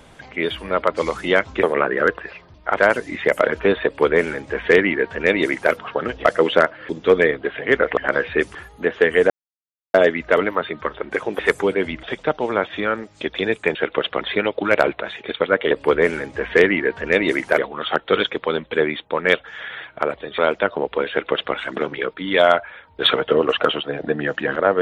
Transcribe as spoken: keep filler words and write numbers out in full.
que es una patología que como la diabetes. Y si aparece se puede enlentecer y detener y evitar, pues bueno, la causa punto de, de ceguera, la ese de ceguera evitable más importante. Junto se puede evitar cierta población que tiene tensión ocular alta, así que es verdad que puede enlentecer y detener y evitar algunos factores que pueden predisponer a la tensión alta, como puede ser, pues por ejemplo, miopía, sobre todo los casos de, de miopía grave.